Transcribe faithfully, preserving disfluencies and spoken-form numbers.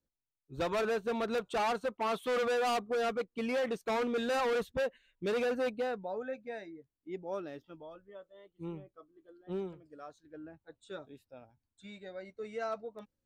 जबरदस्त है, मतलब चार से पांच सौ रुपए का आपको यहाँ पे क्लियर डिस्काउंट मिल रहा है। और इस पे मेरे ख्याल से क्या है, बाउल है, क्या है ये ये बॉल है, इसमें बॉल भी आते हैं, किसी में कप निकल रहे हैं, किसी में गिलास निकल रहे हैं। अच्छा, तो इस तरह। ठीक है भाई, तो ये आपको